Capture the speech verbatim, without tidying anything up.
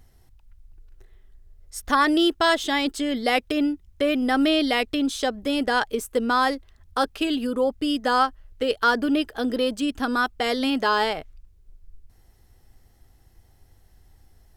स्थानी भाशाएं च लैटिन ते नमें लैटिन शब्दें दा इस्तेमाल अखिल यूरोपी दा ते आधुनिक अंग्रेजी थमां पैह्‌लें दा ऐ।